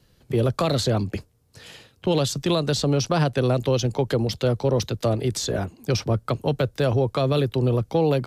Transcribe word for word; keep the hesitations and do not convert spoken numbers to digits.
vielä karseampi. Tuollaisessa tilanteessa myös vähätellään toisen kokemusta ja korostetaan itseään. Jos vaikka opettaja huokaa välitunnilla kollegaa